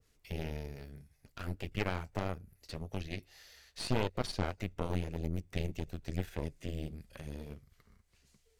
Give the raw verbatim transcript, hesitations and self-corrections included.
eh, anche pirata, diciamo così, si è passati poi alle emittenti a tutti gli effetti eh,